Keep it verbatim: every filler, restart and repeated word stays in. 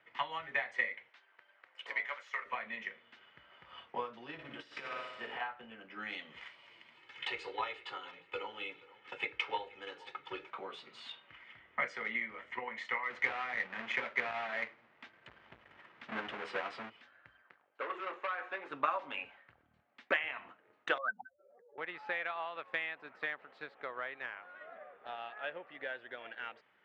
How long did that take to become a certified ninja? Well, I believe we discussed it happened in a dream. It takes a lifetime, but only, I think, twelve minutes to complete the courses. All right, so are you a throwing stars guy, a nunchuck guy, a mental assassin? Those are the five things about me. Bam! Done. What do you say to all the fans in San Francisco right now? Uh, I hope you guys are going abs.